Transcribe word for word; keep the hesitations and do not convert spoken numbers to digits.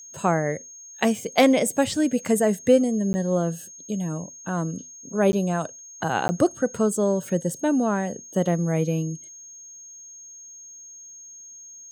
part, I th- and especially because I've been in the middle of, you know, um, writing out uh, a book proposal for this memoir that I'm writing.